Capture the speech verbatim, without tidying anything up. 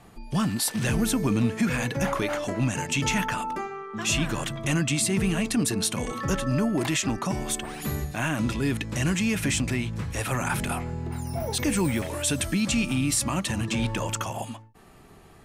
Once there was a woman who had a quick home energy checkup. She got energy-saving items installed at no additional cost and lived energy efficiently ever after. Schedule yours at b g e smart energy dot com.